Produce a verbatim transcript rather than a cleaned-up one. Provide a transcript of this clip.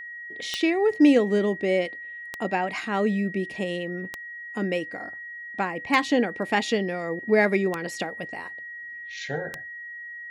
Share with me a little bit about how you became a maker, by passion or profession or wherever you want to start with that. Sure.